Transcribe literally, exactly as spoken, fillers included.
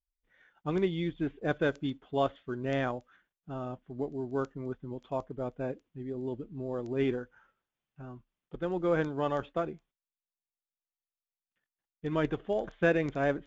I'm going to use this F F V Plus for now uh, for what we're working with, and we'll talk about that maybe a little bit more later. Um, but then we'll go ahead and run our study. In my default settings, I have it